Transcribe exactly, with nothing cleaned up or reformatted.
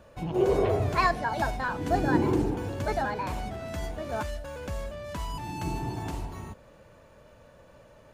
还有手有洞，为什么呢？为什么呢？为什么？